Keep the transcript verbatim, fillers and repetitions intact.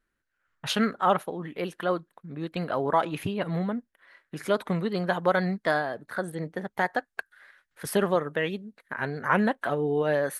عشان اعرف اقول ايه الكلاود كومبيوتنج او رايي فيه عموما. الكلاود كومبيوتنج ده عباره ان انت بتخزن الداتا بتاعتك في سيرفر بعيد عن عنك، او